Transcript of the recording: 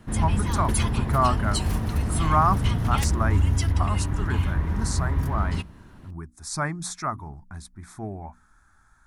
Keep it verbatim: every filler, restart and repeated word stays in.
On the top of Chicago, the raft passed late past the river in the same way and with the same struggle as before.